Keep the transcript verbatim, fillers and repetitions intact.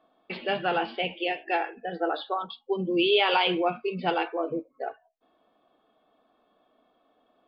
des de la séquia que des de les fonts conduïa l'aigua fins a l'aqüeducte.